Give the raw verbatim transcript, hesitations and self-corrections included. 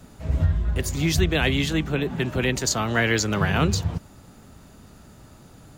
It's usually been I've usually put it, been put into songwriters in the round.